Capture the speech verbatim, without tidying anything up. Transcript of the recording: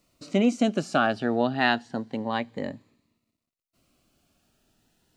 Any synthesizer will have something like this.